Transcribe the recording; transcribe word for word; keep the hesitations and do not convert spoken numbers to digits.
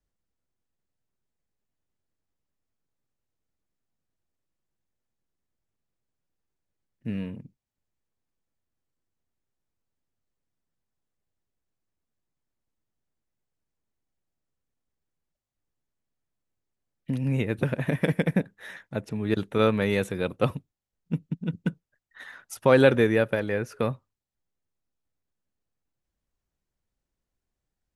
हम्म। ये तो है। अच्छा, मुझे लगता था मैं ही ऐसे करता हूँ। स्पॉइलर दे दिया पहले उसको।